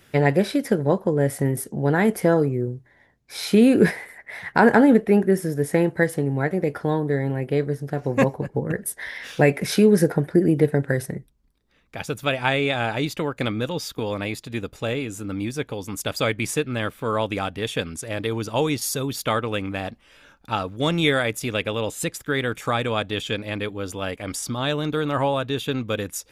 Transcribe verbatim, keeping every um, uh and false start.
And I guess she took vocal lessons. When I tell you, she, I, I don't even think this is the same person anymore. I think they cloned her and like gave her some type of vocal cords. Like she was a completely different person. Gosh, that's funny. I uh, I used to work in a middle school, and I used to do the plays and the musicals and stuff. So I'd be sitting there for all the auditions, and it was always so startling that uh, one year I'd see like a little sixth grader try to audition, and it was like I'm smiling during their whole audition, but it's